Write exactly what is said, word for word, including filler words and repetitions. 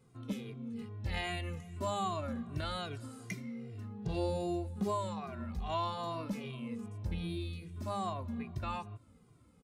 K. N for nurse. O for orange. P for peacock.